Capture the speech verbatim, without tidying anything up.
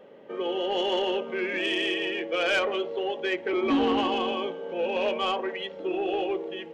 L'eau puis verse son éclat comme un ruisseau qui